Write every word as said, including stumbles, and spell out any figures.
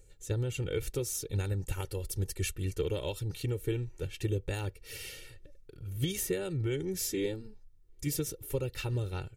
Sie haben ja schon öfters in einem Tatort mitgespielt oder auch im Kinofilm Der Stille Berg. Wie sehr mögen Sie dieses vor der Kamera